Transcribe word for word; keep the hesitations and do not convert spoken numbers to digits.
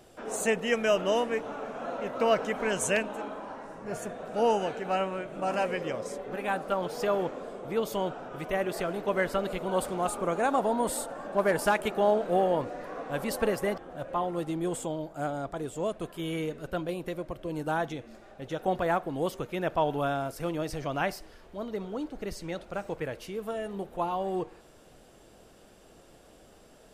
Cedi o meu nome e estou aqui presente nesse povo aqui mar- maravilhoso. Obrigado, então, seu Wilson Vitélio Ciaulin conversando aqui conosco no nosso programa. Vamos conversar aqui com o uh, vice-presidente uh, Paulo Edmilson uh, Parisotto, que uh, também teve a oportunidade uh, de acompanhar conosco aqui, né, Paulo, as reuniões regionais. Um ano de muito crescimento para a cooperativa, no qual